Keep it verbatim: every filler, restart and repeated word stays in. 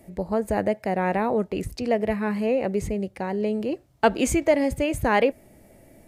बहुत ज़्यादा करारा और टेस्टी लग रहा है। अब इसे निकाल लेंगे। अब इसी तरह से सारे